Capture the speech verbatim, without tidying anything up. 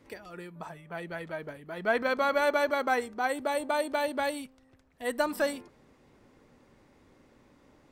क्या? अरे भाई भाई भाई भाई भाई भाई भाई भाई भाई भाई भाई भाई भाई भाई भाई भाई भाई भाई एकदम सही।